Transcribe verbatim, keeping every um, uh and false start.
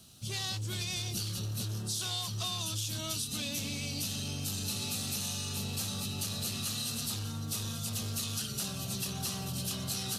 Can't drink, so ocean spring.